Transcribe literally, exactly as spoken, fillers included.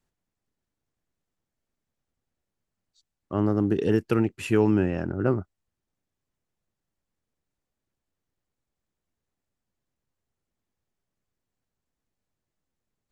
Anladım, bir elektronik bir şey olmuyor yani, öyle mi?